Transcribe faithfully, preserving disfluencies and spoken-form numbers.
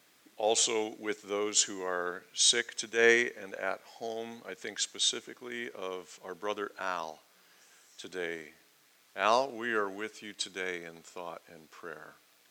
Also with those who are sick today and at home, I think specifically of our brother Al today. Al, we are with you today in thought and prayer.